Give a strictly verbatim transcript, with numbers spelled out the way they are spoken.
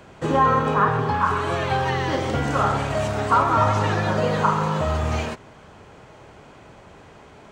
将答题卡、自习册、草稿等列好。